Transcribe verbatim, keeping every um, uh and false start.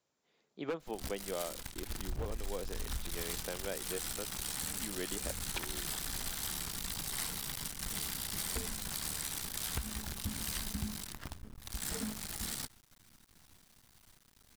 even for when you are, if you want to work as an engineering firm, right, there's nothing you really have to